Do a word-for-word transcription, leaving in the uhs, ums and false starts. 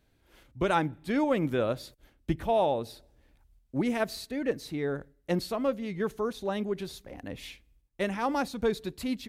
But I'm doing this because we have students here, and some of you, your first language is Spanish. And how am I supposed to teach